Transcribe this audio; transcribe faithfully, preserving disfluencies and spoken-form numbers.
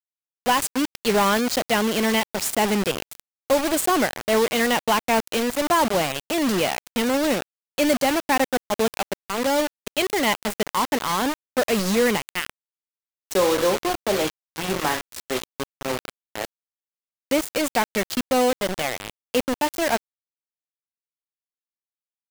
Last week, Iran shut down the internet for seven days. Over the summer, there were internet blackouts in Zimbabwe, India, Cameroon. In the Democratic Republic of the Congo, the internet has been off and on for a year and a half. So those are for like three months. This is Doctor Chico Dendere, a professor of